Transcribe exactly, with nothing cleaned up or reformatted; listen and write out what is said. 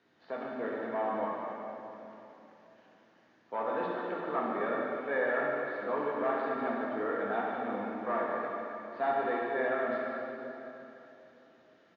seven thirty tomorrow morning. For the District of Columbia, fair, slowly rising temperature in afternoon, Friday. Saturday, fair and...